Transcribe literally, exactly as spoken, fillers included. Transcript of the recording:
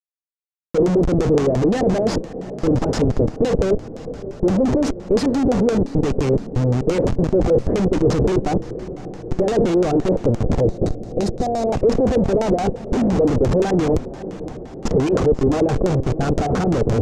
un botón de prioridad de yardas, un pase completo, y entonces esa sensación de que es un poco gente que se flipa, ya la he tenido antes con Mahomes. Esta, esta temporada, cuando empezó el año, se dijo que una de las cosas que estaban trabajando